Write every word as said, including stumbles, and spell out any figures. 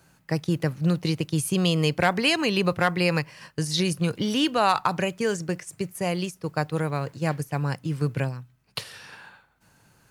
какие-то внутри такие семейные проблемы, либо проблемы с жизнью, либо обратилась бы к специалисту, которого я бы сама и выбрала?